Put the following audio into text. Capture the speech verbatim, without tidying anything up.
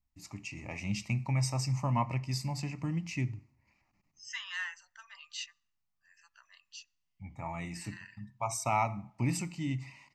discutir. A gente tem que começar a se informar para que isso não seja permitido. Sim, é, exatamente. Exatamente. Então é isso que tem que passar. Por isso que